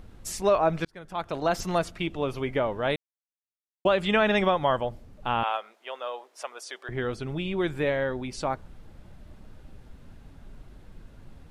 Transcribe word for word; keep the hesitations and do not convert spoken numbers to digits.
slow. I'm just going to talk to less and less people as we go, right? Well, if you know anything about Marvel, um, you'll know some of the superheroes. When we were there, we saw